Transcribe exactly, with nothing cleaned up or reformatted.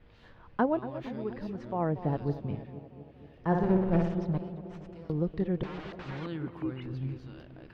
I wonder if she would come as far as that with me. As the request was made, I looked at her. I'm only recording this because I